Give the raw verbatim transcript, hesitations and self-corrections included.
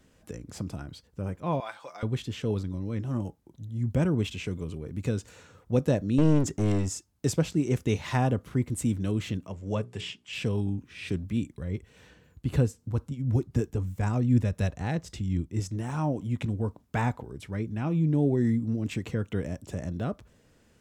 thing sometimes. They're like, oh, I, I wish the show wasn't going away. No, no, you better wish the show goes away, because what that means is, especially if they had a preconceived notion of what the sh- show should be, right? Because what the what the, the value that that adds to you is now you can work backwards, right? Now you know where you want your character at, to end up.